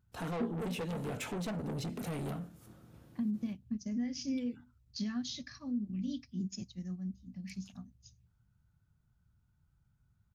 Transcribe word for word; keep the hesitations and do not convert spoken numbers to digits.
它和文学那种比较抽象的东西不太一样。嗯，对，我觉得是只要是靠努力可以解决的问题都是小问题。